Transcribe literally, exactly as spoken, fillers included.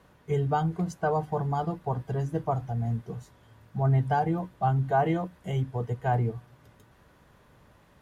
El banco estaba formado por tres departamentos: monetario, bancario e hipotecario.